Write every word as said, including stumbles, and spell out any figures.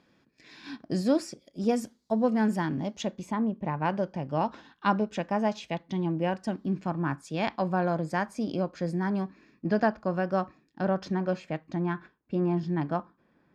ZUS jest obowiązany przepisami prawa do tego, aby przekazać świadczeniobiorcom informacje o waloryzacji i o przyznaniu dodatkowego rocznego świadczenia pieniężnego